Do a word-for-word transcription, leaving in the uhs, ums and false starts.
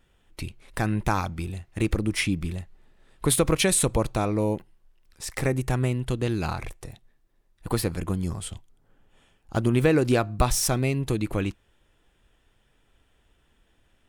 cantabile, riproducibile. Questo processo porta allo screditamento dell'arte, e questo è vergognoso, ad un livello di abbassamento di qualità.